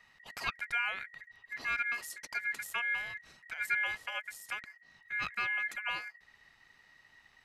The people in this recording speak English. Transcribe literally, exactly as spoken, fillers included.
I called the dad and had a message given to some man that was in my father's study and that they meant to know.